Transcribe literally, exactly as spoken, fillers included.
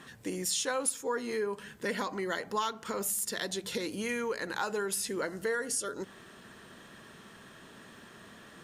these shows for you. They help me write blog posts to educate you and others who I'm very certain